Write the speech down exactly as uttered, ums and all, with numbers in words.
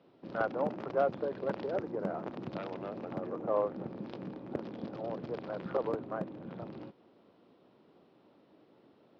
Now, don't, for God's sake, let the other get out. I will not let uh, you because I don't want to get in that trouble. It might